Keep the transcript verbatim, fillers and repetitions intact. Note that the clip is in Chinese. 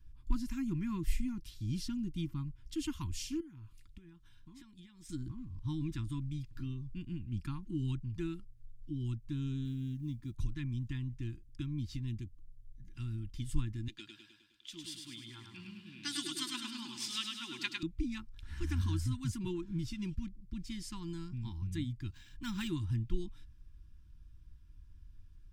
或者他有没有需要提升的地方，这是好事啊。对啊，像一样是，好，我们讲说米哥，嗯嗯，米糕，我的我的那个口袋名单的跟米其林的呃提出来的那个就是不一样，但是我知道它很好吃啊，就在我家隔壁啊，非常好吃，为什么米其林不不介绍呢？哦，这一个，那还有很多。